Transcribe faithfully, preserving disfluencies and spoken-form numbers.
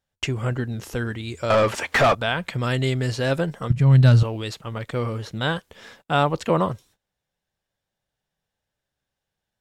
two hundred thirty of the Cutback. My name is Evan. I'm joined as always by my co-host Matt. Uh, what's going on?